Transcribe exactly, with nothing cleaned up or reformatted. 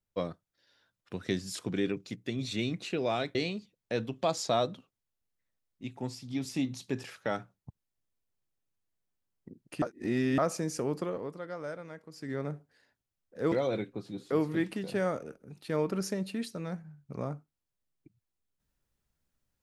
Ó, porque eles descobriram que tem gente lá que é do passado e conseguiu se despetrificar. Que, e, assim, outra, outra galera, né, conseguiu, né? A Eu, galera que conseguiu se eu vi que despetrificar. tinha, tinha outro cientista, né, lá.